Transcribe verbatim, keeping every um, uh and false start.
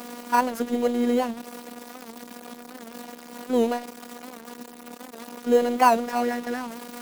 เรือรู้ไหมเรือมันกลายเป็นเขาใหญ่ไปแล้ว